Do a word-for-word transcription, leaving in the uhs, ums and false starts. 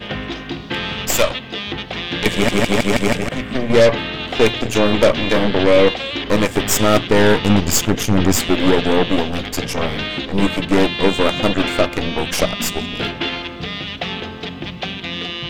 So, if you have yet, click the join button down below, and if it's not there, in the description of this video, there will be a link to join, and you could get over a hundred fucking workshops with me.